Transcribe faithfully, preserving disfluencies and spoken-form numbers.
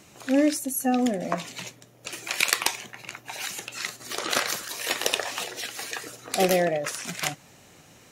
Where's the celery? Oh, there it is. Okay.